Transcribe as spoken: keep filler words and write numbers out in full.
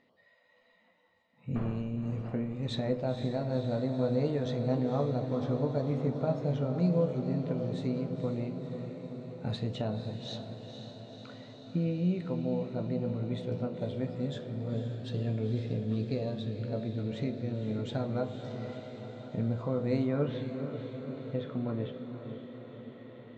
Y porque saeta afilada es la lengua de ellos, engaño habla, por su boca dice paz a su amigo y dentro de sí pone asechanzas. Y como también hemos visto tantas veces, como el Señor nos dice en Miqueas, en el capítulo siete, donde nos habla, el mejor de ellos es como el espíritu.